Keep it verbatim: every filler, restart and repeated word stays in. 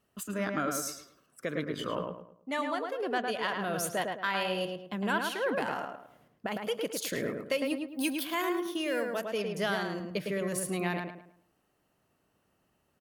This is the Atmos. It's got to be digital. Now, one thing about the Atmos that I am not sure about, but I think it's true, that you, you can hear what they've done if you're listening on